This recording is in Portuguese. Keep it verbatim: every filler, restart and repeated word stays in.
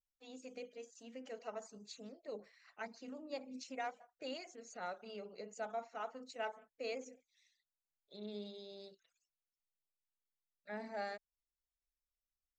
crise depressiva que eu tava sentindo, aquilo me, me tirava um peso, sabe? Eu, eu desabafava, eu tirava um peso. E. Aham.